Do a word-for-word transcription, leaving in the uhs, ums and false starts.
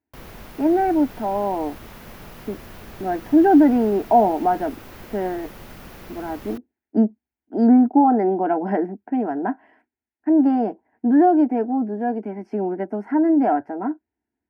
옛날부터 그 뭐 선조들이 어 맞아. 그 뭐라 하지? 이 일궈낸 거라고 해야 표현이 맞나? 한 게 누적이 되고 누적이 돼서 지금 우리가 또 사는 데 왔잖아?